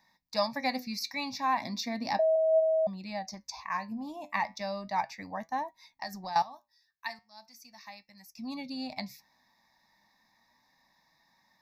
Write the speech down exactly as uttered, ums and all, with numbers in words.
Don't forget, if you screenshot and share the episode on media, to tag me at joe dot treewortha as well. I love to see the hype in this community and